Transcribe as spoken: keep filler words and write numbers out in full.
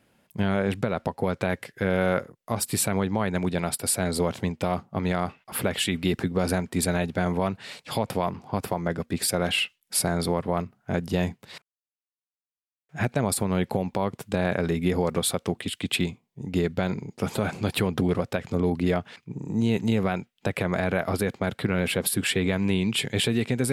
és belepakolták, azt hiszem, hogy majdnem ugyanazt a szenzort, mint a, ami a, a flagship gépükben, az em tizenegyben van. Egy hatvan megapixeles szenzor van egy ilyen. Hát nem azt mondom, hogy kompakt, de eléggé hordozható kis kicsi gépben, nagyon durva technológia. Nyilván nekem erre azért már különösebb szükségem nincs, és egyébként ez